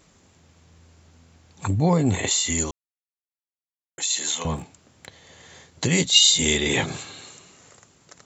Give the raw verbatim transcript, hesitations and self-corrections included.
убойная сила первый сезон третья серия